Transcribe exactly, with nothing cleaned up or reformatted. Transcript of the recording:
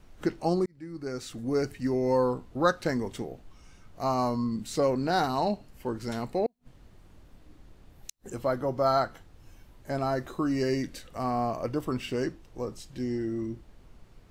You could only do this with your rectangle tool. Um, so now, for example, if I go back and I create uh, a different shape, let's do